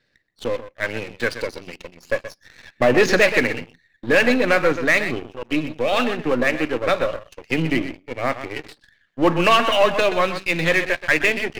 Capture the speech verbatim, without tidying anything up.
So, I mean, it just doesn't make any sense. By this reckoning, learning another's language or being born into a language of another, so Hindi in our case, would not alter one's inherited identity.